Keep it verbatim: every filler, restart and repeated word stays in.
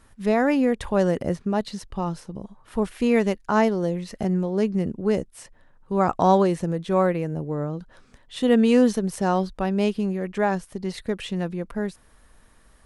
Vary your toilet as much as possible, for fear that idlers and malignant wits, who are always a majority in the world, should amuse themselves by making your dress the description of your person.